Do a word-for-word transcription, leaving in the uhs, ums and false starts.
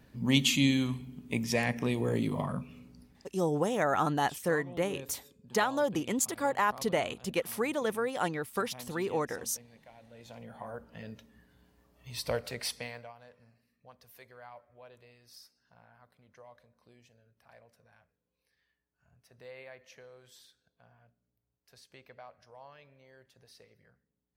reach you exactly where you are. What you'll wear on that third date. Download the Instacart app today to get free delivery on your first three orders. Something that God lays on your heart, and you start to expand on it and want to figure out what it is. Uh, how can you draw a conclusion and a title to that? Uh, today I chose uh, to speak about drawing near to the Savior.